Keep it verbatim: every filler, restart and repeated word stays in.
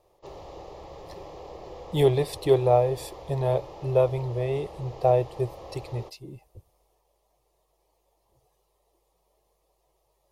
You lived your life in a loving way and died with dignity.